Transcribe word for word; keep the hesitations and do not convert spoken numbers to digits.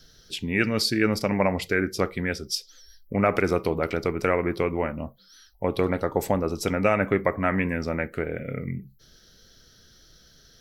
iznos i jednostavno moramo štediti svaki mjesec unaprijed za to, dakle to bi trebalo biti odvojeno od tog nekako fonda za crne dane koji je ipak namijenjen za neke